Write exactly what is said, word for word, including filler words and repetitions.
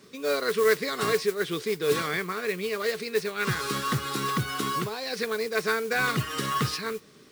Domingo de resurrección, a ver si resucito yo, ¿eh? Madre mía, vaya fin de semana. Vaya semanita santa. Santa.